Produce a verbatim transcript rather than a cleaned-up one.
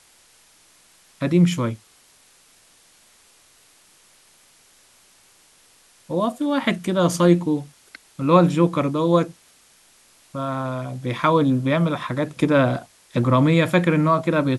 قديم شوية. هو في واحد كده سايكو، اللي هو الجوكر دوت، فبيحاول بيعمل حاجات كده إجرامية، فاكر إن هو كده